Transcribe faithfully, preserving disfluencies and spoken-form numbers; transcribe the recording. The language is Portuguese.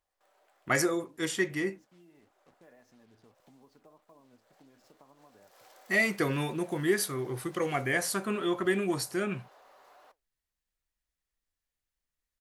Mas eu, eu cheguei. que oferecem, né? Desse, como você estava falando, né? No começo você estava numa dessas. É, então, no, no começo eu fui para uma dessas, só que eu, não- eu acabei não gostando.